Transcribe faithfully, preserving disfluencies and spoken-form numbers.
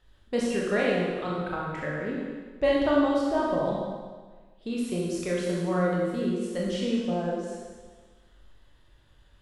Mister Graham, on the contrary, bent almost double. He seemed scarcely more at his ease than she was.